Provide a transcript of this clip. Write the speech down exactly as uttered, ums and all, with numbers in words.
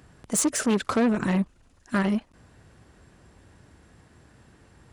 The six-leaved clover, I, I.